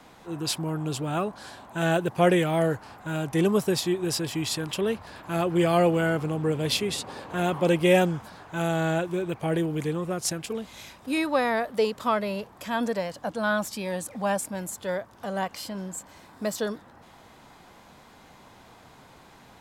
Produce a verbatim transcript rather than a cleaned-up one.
this morning as well. Uh, the party are uh, dealing with this, this issue centrally. Uh, we are aware of a number of issues, uh, but again, uh, the, the party will be dealing with that centrally. You were the party candidate at last year's Westminster elections, Mister